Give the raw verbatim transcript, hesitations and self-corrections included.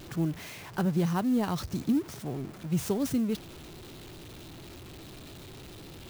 tun. Aber wir haben ja auch die Impfung. Wieso sind wir